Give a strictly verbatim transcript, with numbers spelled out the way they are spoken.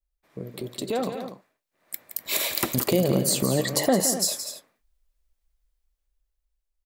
We're good to go. Okay, let's write a test.